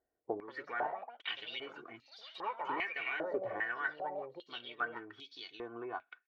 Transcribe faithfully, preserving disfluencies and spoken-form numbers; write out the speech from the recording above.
ผมรู้สึกว่าอาจจะไม่ได้สวยทีนี้แต่ว่าสุดท้ายแล้วอ่ะมันมีวันหนึ่งที่เกลียดเรื่องเลือก